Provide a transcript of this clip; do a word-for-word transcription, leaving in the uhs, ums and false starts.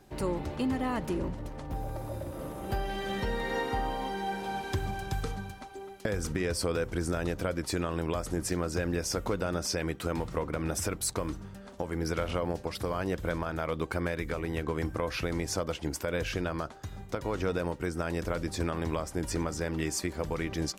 To in radio. S B S odaje priznanje tradicionalnim vlasnicima zemlje sa koje danas emitujemo program na srpskom. Ovim izražavamo poštovanje prema narodu Kamerigal i njegovim prošlim i sadašnjim starešinama. Također odajemo priznanje tradicionalnim vlasnicima zemlje i svih aboriđinskih